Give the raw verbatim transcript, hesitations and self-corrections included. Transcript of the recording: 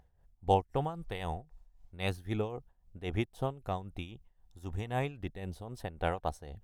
বৰ্তমান তেওঁ নেচভিলৰ Davidson county juvenile detention চেণ্টাৰত আছে।